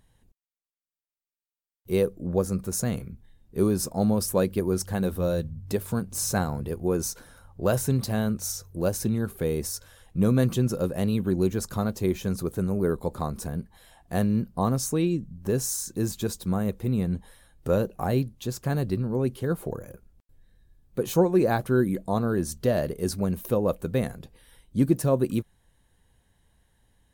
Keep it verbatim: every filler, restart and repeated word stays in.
it wasn't the same. It was almost like it was kind of a different sound. It was less intense, less in your face, no mentions of any religious connotations within the lyrical content. And honestly, this is just my opinion, but I just kind of didn't really care for it. But shortly after Honor Is Dead is when Phil left the band. You could tell that even